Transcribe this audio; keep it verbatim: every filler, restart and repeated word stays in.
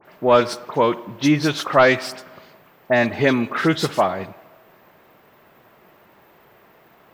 was, quote, Jesus Christ and Him crucified.